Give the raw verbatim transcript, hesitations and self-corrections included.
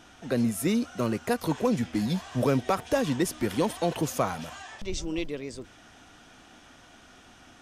organisées dans les quatre coins du pays pour un partage d'expériences entre femmes. Des journées de réseau.